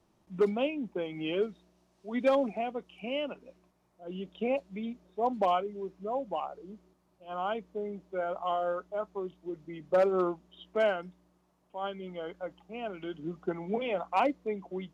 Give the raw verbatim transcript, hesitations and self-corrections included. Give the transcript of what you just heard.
the main thing is we don't have a candidate. Uh, you can't beat somebody with nobody, and I think that our efforts would be better spent finding a, a candidate who can win. I think we